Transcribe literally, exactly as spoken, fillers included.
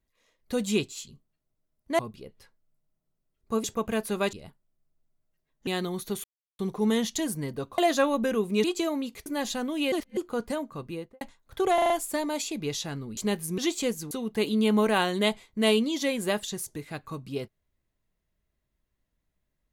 To dzieci. Na kobiet. Powiesz popracować je. Mianą stosunku mężczyzny do kobiety. Leżałoby również wiedział mi, kto szanuje tylko tę kobietę, która sama siebie szanuje. Nad życie złute i niemoralne najniżej zawsze spycha kobiety.